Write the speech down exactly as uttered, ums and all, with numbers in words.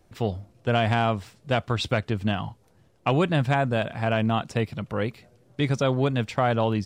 grateful that I have that perspective now. I wouldn't have had that had I not taken a break, because I wouldn't have tried all these